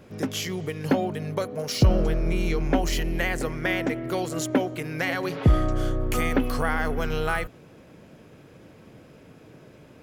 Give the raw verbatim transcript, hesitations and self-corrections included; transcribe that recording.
that you've been holding but won't show any emotion. As a man that goes unspoken, that we can't cry when life